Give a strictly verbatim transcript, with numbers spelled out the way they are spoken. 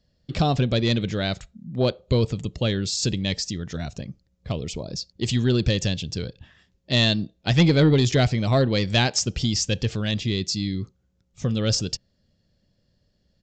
confident by the end of a draft what both of the players sitting next to you are drafting colors-wise, if you really pay attention to it. And I think if everybody's drafting the hard way, that's the piece that differentiates you from the rest of the team.